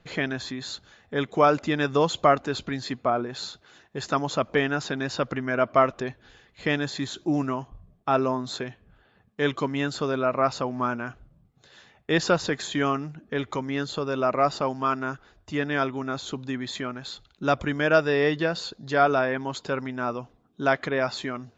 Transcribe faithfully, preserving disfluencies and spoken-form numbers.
Génesis, el cual tiene dos partes principales. Estamos apenas en esa primera parte, Génesis uno al once, el comienzo de la raza humana. Esa sección, el comienzo de la raza humana, tiene algunas subdivisiones. La primera de ellas ya la hemos terminado, la creación.